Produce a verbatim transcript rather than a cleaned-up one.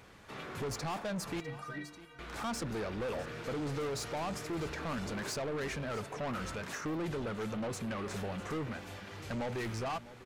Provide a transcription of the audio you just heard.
Was top-end speed increased? Possibly a little, but it was the response through the turns and acceleration out of corners that truly delivered the most noticeable improvement. And while the exhaust